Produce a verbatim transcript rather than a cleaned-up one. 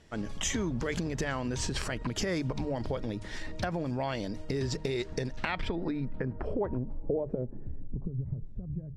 To breaking it down, this is Frank MacKay, but more importantly, Evelyn Ryan is a, an absolutely important author because of her subject.